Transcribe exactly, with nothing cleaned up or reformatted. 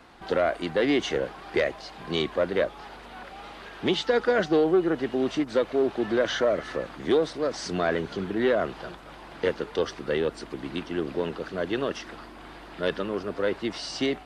С утра и до вечера пять дней подряд. Мечта каждого выиграть и получить заколку для шарфа, весла с маленьким бриллиантом. Это то, что дается победителю в гонках на одиночках. Но это нужно пройти все